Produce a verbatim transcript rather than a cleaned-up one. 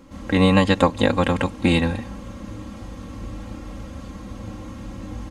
ปีนี้น่าจะตกเยอะกว่าทุกๆปีด้วย